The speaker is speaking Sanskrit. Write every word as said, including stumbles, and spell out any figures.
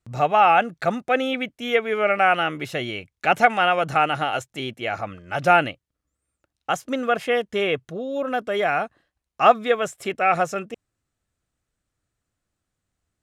भवान् कम्पनीवित्तीयविवरणानां विषये कथम् अनवधानः अस्ति इति अहं न जाने। अस्मिन् वर्षे ते पूर्णतया अव्यवस्थिताः सन्ति।